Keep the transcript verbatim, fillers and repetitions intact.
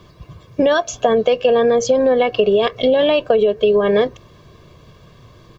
No obstante que la nación no la quería, Lola y Coyote Iguana